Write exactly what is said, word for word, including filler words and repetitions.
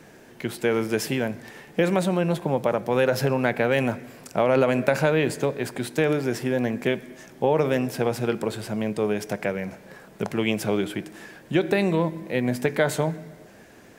que ustedes decidan. Es más o menos como para poder hacer una cadena. Ahora, la ventaja de esto es que ustedes deciden en qué orden se va a hacer el procesamiento de esta cadena de plugins Audio Suite. Yo tengo, en este caso,